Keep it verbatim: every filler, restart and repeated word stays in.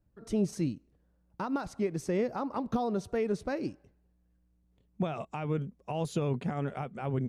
thirteenth seed. I'm not scared to say it. I'm, I'm calling a spade a spade. Well, I would also counter. I, I would